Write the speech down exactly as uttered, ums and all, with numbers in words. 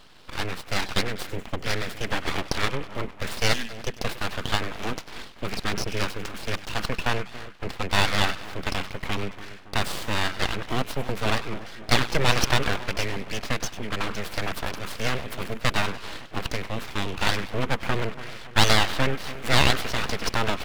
eines der drängendsten Probleme, die wir überhaupt haben. Und bisher gibt es dafür keinen Grund, wo sich Menschen, die das interessiert, treffen können. Und von daher sind wir darauf gekommen, dass äh, wir einen Ort suchen sollten, der optimale Standortbedingungen bietet, um genau dieses Thema zu adressieren. Und so sind wir dann auf den Großraum Rhein-Ruhr gekommen, weil er fünf sehr einzigartige Standorte